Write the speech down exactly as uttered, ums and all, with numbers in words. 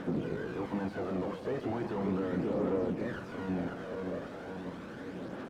Heel veel mensen hebben nog steeds moeite om er echt hun